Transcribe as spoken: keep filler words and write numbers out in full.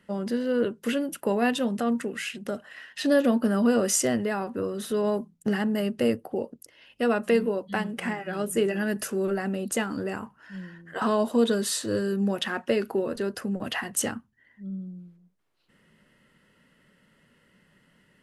哦，就是不是国外这种当主食的，是那种可能会有馅料，比如说蓝莓贝果，要把贝果掰开，然后自己在上面涂蓝莓酱料，嗯然后或者是抹茶贝果就涂抹茶酱。嗯。